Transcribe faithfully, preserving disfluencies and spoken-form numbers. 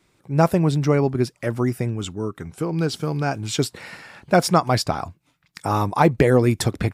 Nothing was enjoyable because everything was work and film this, film that. And it's just, that's not my style. Um, I barely took pictures